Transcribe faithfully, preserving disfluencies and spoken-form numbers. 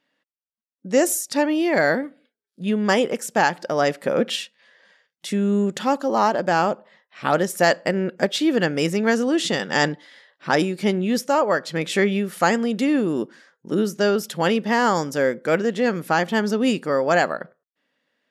This time of year, you might expect a life coach to talk a lot about how to set and achieve an amazing resolution and how you can use thought work to make sure you finally do lose those twenty pounds or go to the gym five times a week or whatever.